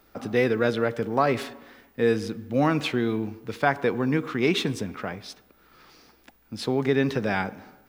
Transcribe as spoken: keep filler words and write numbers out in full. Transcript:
Today, the resurrected life is born through the fact that we're new creations in Christ. And so we'll get into that